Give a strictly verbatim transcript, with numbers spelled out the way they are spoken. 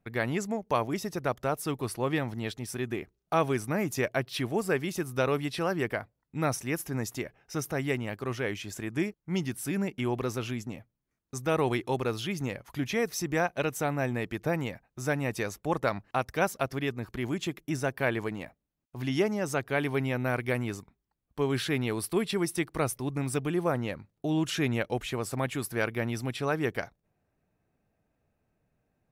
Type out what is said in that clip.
организму повысить адаптацию к условиям внешней среды. А вы знаете, от чего зависит здоровье человека? Наследственности, состояния окружающей среды, медицины и образа жизни. Здоровый образ жизни включает в себя рациональное питание, занятия спортом, отказ от вредных привычек и закаливание. Влияние закаливания на организм. Повышение устойчивости к простудным заболеваниям, улучшение общего самочувствия организма человека.